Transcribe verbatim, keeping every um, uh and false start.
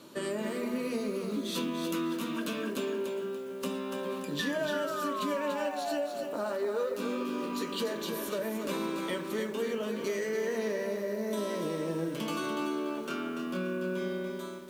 Just to catch the fire, to catch a flame and free will again.